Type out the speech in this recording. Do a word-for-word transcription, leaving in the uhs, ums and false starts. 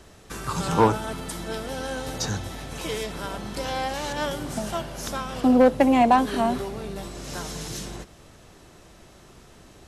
ขอโทษเชิญคุณรุธเป็นไงบ้างคะ